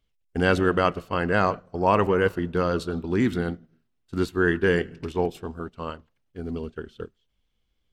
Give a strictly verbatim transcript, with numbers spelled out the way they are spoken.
And as we're about to find out, a lot of what Effie does and believes in to this very day results from her time in the military service.